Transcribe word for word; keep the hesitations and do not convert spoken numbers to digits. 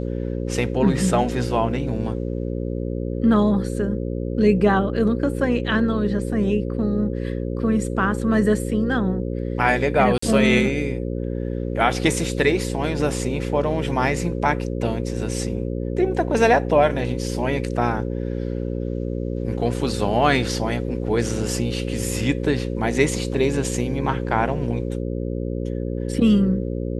sem poluição visual nenhuma. Nossa, legal. Eu nunca sonhei. Ah, não, eu já sonhei com, com espaço, mas assim não. Ah, é legal. É Eu com... sonhei. Eu acho que esses três sonhos assim foram os mais impactantes, assim. Tem muita coisa aleatória, né? A gente sonha que tá em confusões, sonha com coisas assim esquisitas, mas esses três assim me marcaram muito. Sim.